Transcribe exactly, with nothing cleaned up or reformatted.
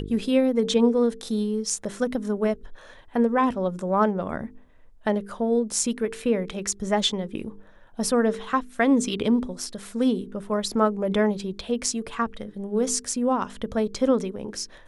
You hear the jingle of keys, the flick of the whip, and the rattle of the lawnmower, and a cold, secret fear takes possession of you, a sort of half-frenzied impulse to flee before smug modernity takes you captive and whisks you off to play tiddledywinks